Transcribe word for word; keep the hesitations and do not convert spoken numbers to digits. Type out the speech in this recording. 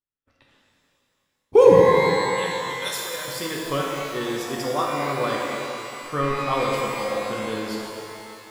Woo! Yeah, the best way I've seen it put is it's a lot more like pro college football than it is